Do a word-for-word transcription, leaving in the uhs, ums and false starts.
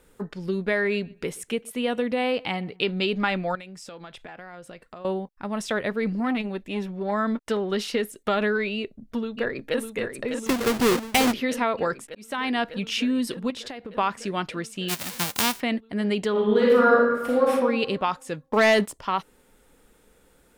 blueberry biscuits the other day, and it made my morning so much better. I was like, oh, I want to start every morning with these warm, delicious, buttery blueberry biscuits. Blueberry. And here's how it works. You sign up, you choose which type of box you want to receive and how often, and then they deliver for free a box of breads, pasta,